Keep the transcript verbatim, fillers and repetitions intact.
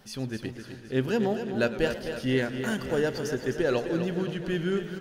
d'épée. Et vraiment, la perte qui est incroyable sur cette épée. Alors au niveau du P V E,